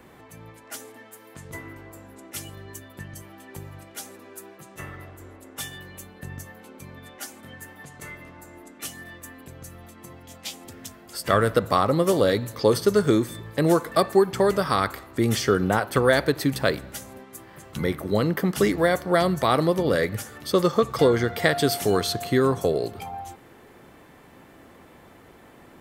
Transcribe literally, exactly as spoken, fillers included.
Start at the bottom of the leg, close to the hoof, and work upward toward the hock, being sure not to wrap it too tight. Make one complete wrap around bottom of the leg so the hook closure catches for a secure hold.